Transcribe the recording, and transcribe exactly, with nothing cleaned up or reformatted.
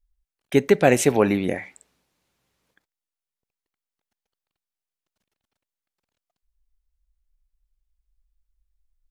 ¿Qué te parece Bolivia?